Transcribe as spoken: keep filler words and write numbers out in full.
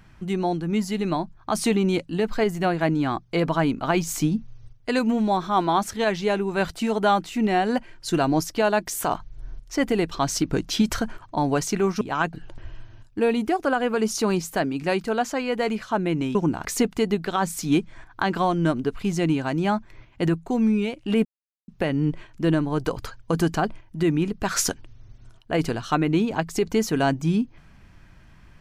du monde musulman, a souligné le président iranien Ebrahim Raisi, et le mouvement Hamas réagit à l'ouverture d'un tunnel sous la mosquée Al-Aqsa. C'étaient les principaux titres, en voici le jour. Le leader de la révolution islamique, l'ayatollah Sayyid Ali Khamenei, a accepté de gracier un grand nombre de prisonniers iraniens et de commuer les peines de nombre d'autres, au total deux mille personnes. L'ayatollah Khamenei a accepté ce lundi